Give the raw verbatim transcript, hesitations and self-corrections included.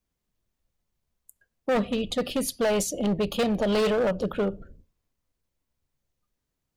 Ohi took his place and became the leader of the group.